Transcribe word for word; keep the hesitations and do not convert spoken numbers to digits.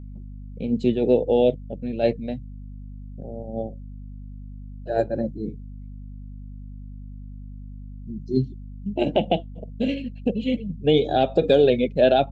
इन चीज़ों को और अपनी लाइफ में अ, क्या करें कि जी नहीं, आप तो कर लेंगे, खैर आप